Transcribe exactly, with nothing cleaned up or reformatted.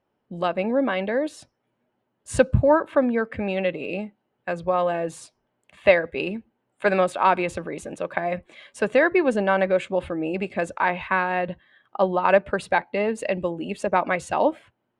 loving reminders, support from your community, as well as therapy, for the most obvious of reasons, okay? So therapy was a non-negotiable for me because I had a lot of perspectives and beliefs about myself